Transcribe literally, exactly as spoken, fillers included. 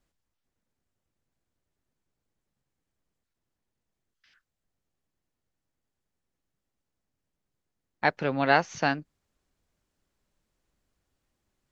Ai, por amor à santa.